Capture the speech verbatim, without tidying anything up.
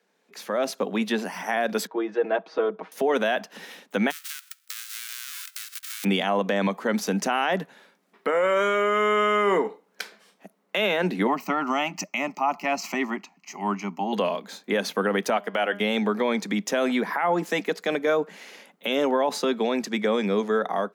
for us, but we just had to squeeze in an episode before that. The match the Alabama Crimson Tide. Boo! And your third-ranked and podcast favorite, Georgia Bulldogs. Yes, we're going to be talking about our game. We're going to be telling you how we think it's going to go, and we're also going to be going over our